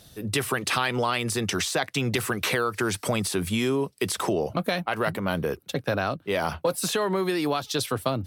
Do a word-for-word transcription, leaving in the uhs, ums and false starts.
different timelines intersecting, different characters' points of view. It's cool. Okay. I'd recommend it. Check that out. Yeah. What's the show or movie that you watch just for fun?